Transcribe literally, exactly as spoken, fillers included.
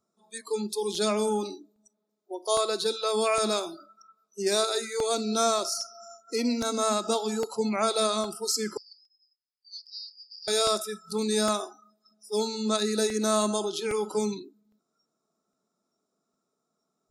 بكم ترجعون. وقال جل وعلا: يا أيها الناس إنما بغيكم على أنفسكم حياة الدنيا ثم إلينا مرجعكم